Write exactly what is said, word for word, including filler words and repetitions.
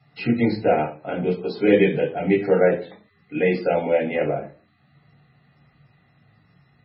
shooting star and was persuaded that a meteorite lay somewhere nearby.